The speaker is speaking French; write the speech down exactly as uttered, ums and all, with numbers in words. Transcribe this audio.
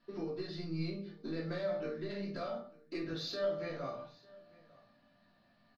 pour désigner les maires de Lérida et de Cervera.